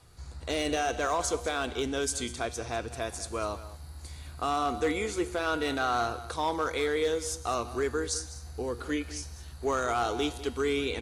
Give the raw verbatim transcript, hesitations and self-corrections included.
And uh, they're also found in those two types of habitats as well. Um, they're usually found in uh, calmer areas of rivers or creeks where uh, leaf debris and